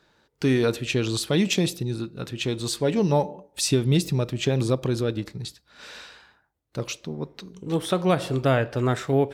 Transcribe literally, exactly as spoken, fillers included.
Ты отвечаешь за свою часть, они отвечают за свою, но все вместе мы отвечаем за производительность. Так что вот... Ну, согласен, да, это наша